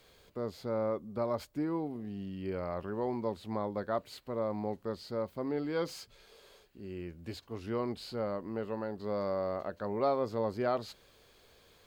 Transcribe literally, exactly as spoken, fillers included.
de l'estiu i arriba un dels maldecaps per a moltes famílies i discussions més o menys acalorades a les llars.